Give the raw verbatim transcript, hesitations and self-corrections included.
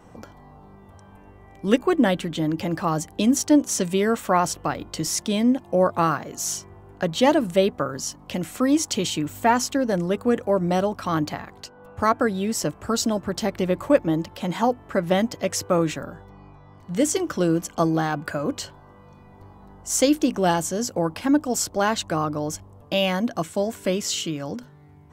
Liquid nitrogen can cause instant severe frostbite to skin or eyes. A jet of vapors can freeze tissue faster than liquid or metal contact. Proper use of personal protective equipment can help prevent exposure. This includes a lab coat, safety glasses or chemical splash goggles, and a full face shield,